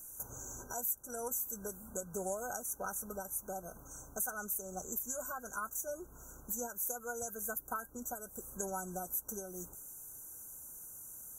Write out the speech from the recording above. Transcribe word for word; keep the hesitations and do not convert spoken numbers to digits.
as close to the, the door as possible, that's better. That's all I'm saying. Like, if you have an option, if you have several levels of parking, try to pick the one that's clearly